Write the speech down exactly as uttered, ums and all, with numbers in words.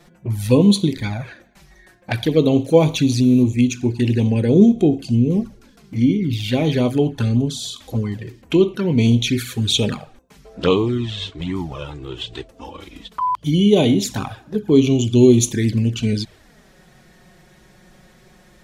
Vamos clicar. Aqui eu vou dar um cortezinho no vídeo porque ele demora um pouquinho e já já voltamos com ele totalmente funcional. Dois mil anos depois. E aí está, depois de uns dois, três minutinhos.